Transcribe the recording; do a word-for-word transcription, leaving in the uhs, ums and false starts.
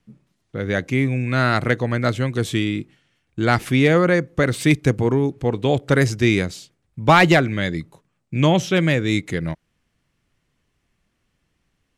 Desde aquí una recomendación que si la fiebre persiste por, por dos, tres días, vaya al médico. No se medique, no.